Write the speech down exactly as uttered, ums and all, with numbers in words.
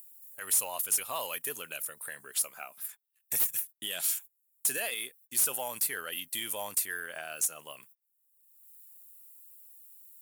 every so often, like, oh, I did learn that from Cranbrook somehow. Yeah. Today, you still volunteer, right? You do volunteer as an alum.